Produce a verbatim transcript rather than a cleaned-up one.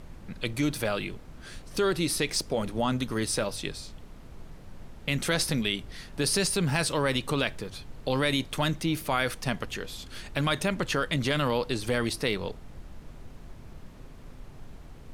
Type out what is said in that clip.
a good value, thirty-six point one degrees Celsius. Interestingly, the system has already collected already twenty-five temperatures, and my temperature in general is very stable.